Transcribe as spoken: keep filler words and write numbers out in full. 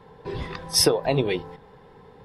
So anyway,